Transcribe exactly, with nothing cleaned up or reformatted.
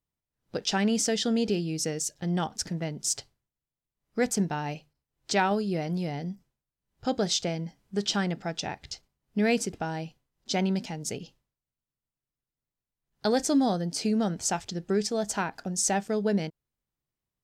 But Chinese social media users are not convinced. Written by Zhao Yuanyuan. Published in The China Project. Narrated by Jenny Mackenzie. A little more than two months after the brutal attack on several women